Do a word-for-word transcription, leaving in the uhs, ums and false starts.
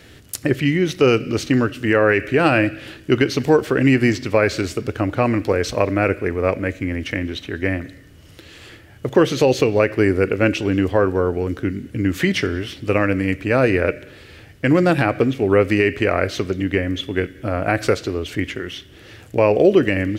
If you use the, the Steamworks V R A P I, you'll get support for any of these devices that become commonplace automatically without making any changes to your game. Of course, it's also likely that eventually new hardware will include new features that aren't in the A P I yet. And when that happens, we'll rev the A P I so that new games will get uh, access to those features, while older games